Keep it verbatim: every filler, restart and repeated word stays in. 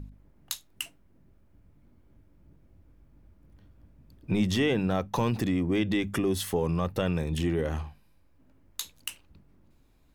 Niger na country wey dey close for northern Nigeria.